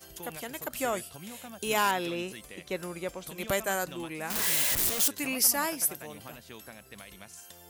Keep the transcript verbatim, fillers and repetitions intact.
Κάποια ναι, κάποια όχι. Η άλλη, η καινούργια, πώς την είπα, η Ταραντούλα, πες ότι λυσάει στην βόλτα.